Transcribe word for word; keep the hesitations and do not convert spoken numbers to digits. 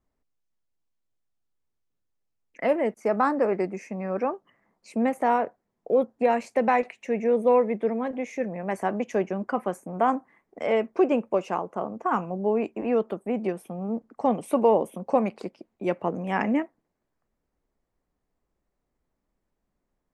Evet, ya, ben de öyle düşünüyorum. Şimdi mesela o yaşta belki çocuğu zor bir duruma düşürmüyor. Mesela bir çocuğun kafasından, eee, puding boşaltalım, tamam mı? Bu YouTube videosunun konusu bu olsun. Komiklik yapalım yani.